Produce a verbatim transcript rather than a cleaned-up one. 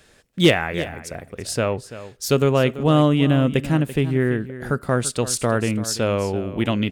Yeah, yeah, yeah exactly. exactly. So, so they're like, so they're well, like, well, you know, they, you know, kind of figure her car's still starting, starting, so we don't need